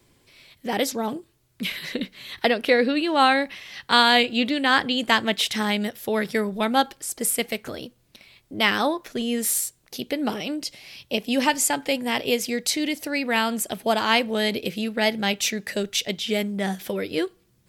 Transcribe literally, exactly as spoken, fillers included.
That is wrong. I don't care who you are. Uh, you do not need that much time for your warm-up specifically. Now, please keep in mind, if you have something that is your two to three rounds of what I would if you read my True Coach agenda for you,